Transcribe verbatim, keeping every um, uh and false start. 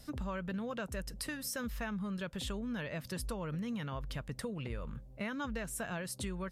Trump har benådat ettusen femhundra personer efter stormningen av Kapitolium. En av dessa är Stuart